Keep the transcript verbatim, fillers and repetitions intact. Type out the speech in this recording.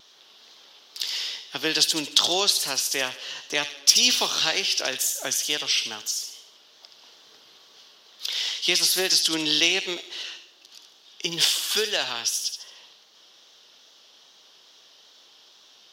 Er will, dass du einen Trost hast, der, der tiefer reicht als, als jeder Schmerz. Jesus will, dass du ein Leben in Fülle hast.